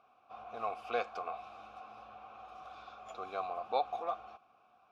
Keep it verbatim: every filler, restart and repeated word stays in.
e non flettono. Togliamo la boccola.